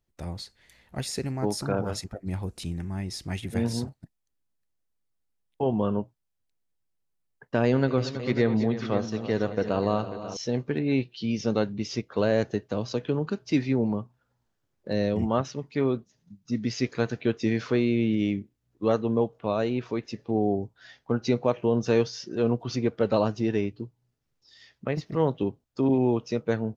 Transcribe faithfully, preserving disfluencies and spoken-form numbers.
tal. Acho que seria uma Pô, adição boa, cara. assim, pra minha rotina, mais, mais diversão. Uhum. Pô, mano, tá aí um negócio que eu queria muito fazer, que era pedalar. Sempre quis andar de bicicleta e tal, só que eu nunca tive uma. É, o Hum. máximo que eu de bicicleta que eu tive foi lá do meu pai, e foi tipo, quando eu tinha quatro anos, aí eu, eu não conseguia pedalar direito. Mas pronto, tu tinha pergun